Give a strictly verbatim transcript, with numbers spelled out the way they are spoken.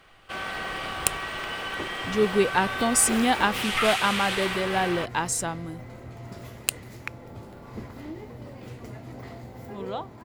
Dzogoe atɔ̃ si nye afi ƒe amadede la le asame.